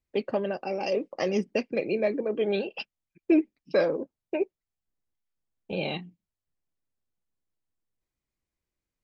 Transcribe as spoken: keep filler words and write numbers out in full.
becoming alive, and it's definitely not gonna be me. So yeah.